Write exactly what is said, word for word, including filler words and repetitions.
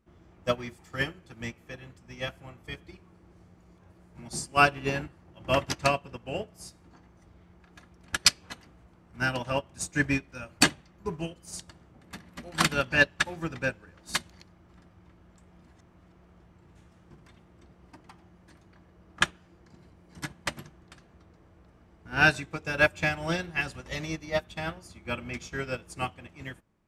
that we've trimmed to make fit into the F one fifty. And we'll slide it in above the top of the bolts. And that'll help distribute the, the bolts over the bed over the bed rails. As you put that F channel in, as with any of the F channels, you've got to make sure that it's not going to interfere